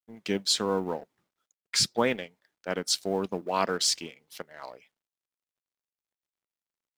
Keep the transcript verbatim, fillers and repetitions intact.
and gives her a rope, explaining that it's for the water skiing finale.